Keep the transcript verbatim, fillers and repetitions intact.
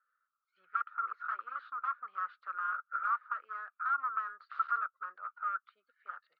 Sie wird vom israelischen Waffenhersteller Rafael Armament Development Authority gefertigt.